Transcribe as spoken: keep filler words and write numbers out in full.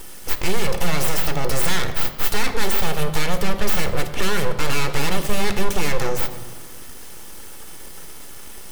New irresistible desire. Start by saving thirty-three percent with Prime on our body care and candles.